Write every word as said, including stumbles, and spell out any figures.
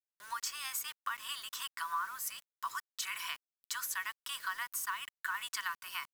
मुझे ऐसे पढ़े लिखे गंवारों से बहुत चिढ़ है जो सड़क के गलत साइड गाड़ी चलाते हैं।